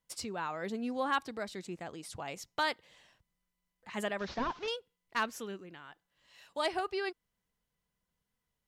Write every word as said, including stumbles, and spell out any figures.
two hours, and you will have to brush your teeth at least twice. But has that ever stopped me? Absolutely not. Well, I hope you enjoyed